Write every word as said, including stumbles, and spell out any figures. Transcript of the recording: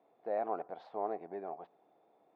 esterno le persone che vedono questo